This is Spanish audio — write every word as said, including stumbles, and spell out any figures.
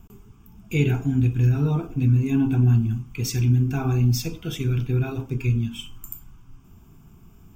Era un depredador de mediano tamaño que se alimentaba de insectos y vertebrados pequeños.